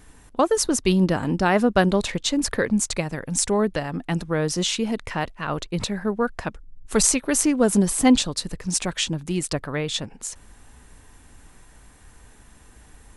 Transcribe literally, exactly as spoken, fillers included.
While this was being done, Diva bundled her chintz curtains together and stored them and the roses she had cut out into her work cupboard, for secrecy wasn't essential to the construction of these decorations.